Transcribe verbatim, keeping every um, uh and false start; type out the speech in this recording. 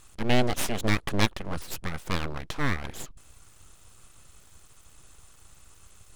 a man that she's not connected with by family ties.